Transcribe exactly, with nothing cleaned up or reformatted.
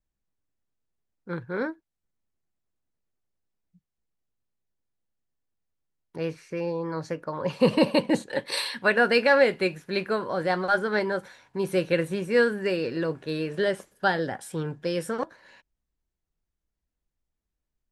Ujú. Ese no sé cómo es. Bueno, déjame, te explico, o sea, más o menos mis ejercicios de lo que es la espalda sin peso.